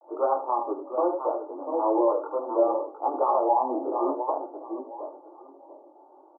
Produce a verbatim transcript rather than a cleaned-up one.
The grasshopper's toe section and how well it cleaned up and got along with the goose section.